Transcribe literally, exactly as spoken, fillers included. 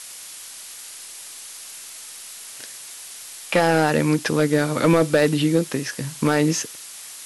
Cara, é muito legal. É uma bad gigantesca. Mas